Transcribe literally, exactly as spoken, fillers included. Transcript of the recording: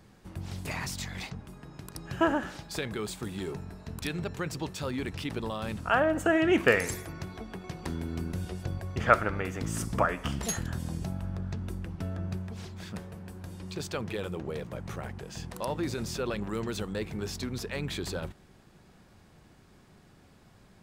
Bastard. Same goes for you. Didn't the principal tell you to keep in line? I didn't say anything. You have an amazing spike. Just don't get in the way of my practice. All these unsettling rumors are making the students anxious after.